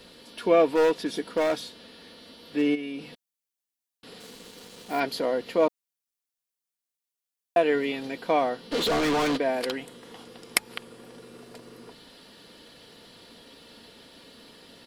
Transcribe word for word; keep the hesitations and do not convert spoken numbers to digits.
twelve volts is across the, I'm sorry, twelve battery in the car. There's only one battery.